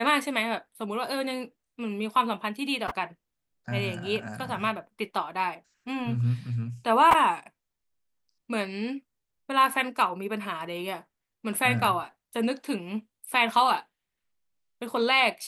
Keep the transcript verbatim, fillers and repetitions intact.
มากใช่ไหมแบบสมมุติว่าเออยังเหมือนมีความสัมพันธ์ที่ดีต่อกันอ่าอะไรอย่างนี้อ่าก็สามารถแบบติดต่อได้อืมอืมฮึอืมฮึแต่ว่าเหมือนเวลาแฟนเก่ามีปัญหาอะไรอย่างเงี้ยเหมือนแฟนเก่าอ่ะอ่าจะนึกถึงแฟนเขาอ่ะเป็นคนแรก